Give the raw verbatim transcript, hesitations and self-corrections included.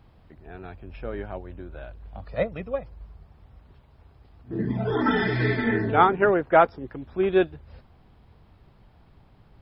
and I can show you how we do that. Okay, lead the way. Down here we've got some completed